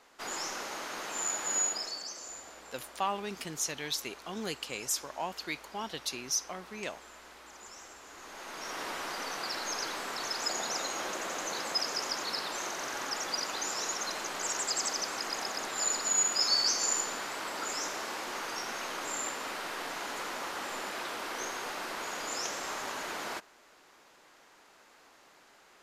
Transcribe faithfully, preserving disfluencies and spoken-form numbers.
The following considers the only case where all three quantities are real.